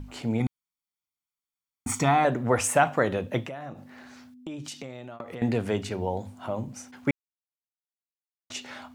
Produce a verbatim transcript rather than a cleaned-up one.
community. Instead, we're separated again, each in our individual homes. We